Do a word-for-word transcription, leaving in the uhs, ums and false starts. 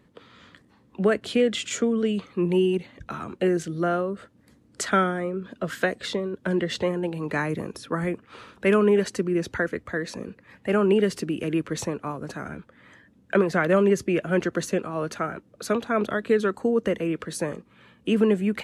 What kids truly need um, is love, time, affection, understanding, and guidance, right? They don't need us to be this perfect person. They don't need us to be eighty percent all the time. I mean, sorry, they don't need us to be one hundred percent all the time. Sometimes our kids are cool with that eighty percent. Even if you